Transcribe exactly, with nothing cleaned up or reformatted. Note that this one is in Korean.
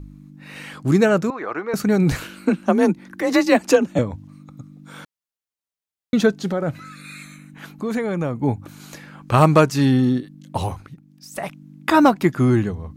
우리나라도 여름의 소년들 하면 꾀지지 않잖아요. 셔츠 바람 그거 생각나고 반바지 어, 새까맣게 그으려고